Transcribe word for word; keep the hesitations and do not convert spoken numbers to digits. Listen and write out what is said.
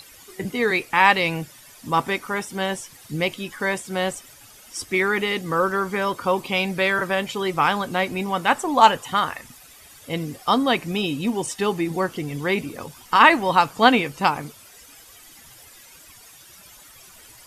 in theory, adding Muppet Christmas, Mickey Christmas, Spirited, Murderville, Cocaine Bear eventually, Violent Night, Mean One, that's a lot of time. And unlike me, you will still be working in radio. I will have plenty of time.